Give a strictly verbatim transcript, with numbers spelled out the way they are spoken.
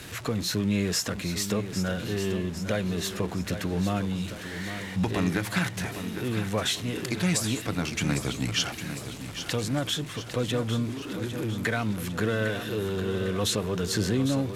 W końcu nie jest takie istotne. Dajmy spokój tytułomanii. Bo pan gra w karty. Właśnie. I to jest w pana życiu najważniejsze. To znaczy, powiedziałbym, gram w grę losowo-decyzyjną.